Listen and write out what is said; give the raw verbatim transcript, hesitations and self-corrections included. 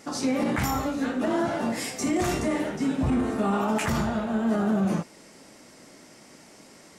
Share all of your love till death do you fall.